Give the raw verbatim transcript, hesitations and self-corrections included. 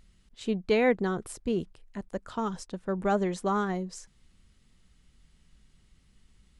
She dared not speak at the cost of her brothers' lives.